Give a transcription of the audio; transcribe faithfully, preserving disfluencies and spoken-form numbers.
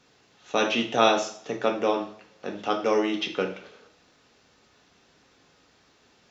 Fajitas Tekkadon and Tandoori Chicken